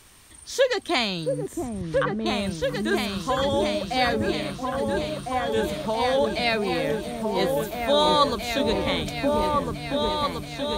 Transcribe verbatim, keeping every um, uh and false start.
Sugar cane. Sugar cane. Sugar cane. Sugar cane. This whole area. This whole area is full of sugar cane. Full of full of sugar.